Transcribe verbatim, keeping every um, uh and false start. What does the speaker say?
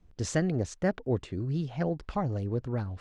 Descending a step or two, he held parley with Ralph.